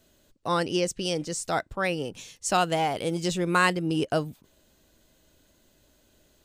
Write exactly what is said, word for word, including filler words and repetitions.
on E S P N, Just Start Praying. Saw that, and it just reminded me of